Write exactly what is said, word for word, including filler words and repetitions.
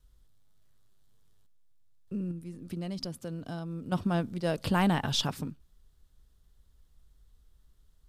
wie, wie nenne ich das denn, ähm, nochmal wieder kleiner erschaffen.